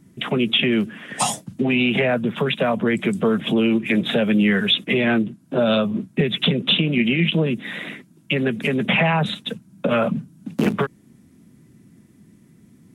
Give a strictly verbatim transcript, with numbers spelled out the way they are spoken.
twenty-two, we had the first outbreak of bird flu in seven years, and um, it's continued. Usually, in the in the past, uh,